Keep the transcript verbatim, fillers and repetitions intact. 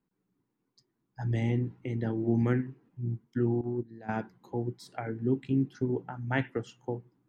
A man and a woman in blue lab coats are looking through a microscope.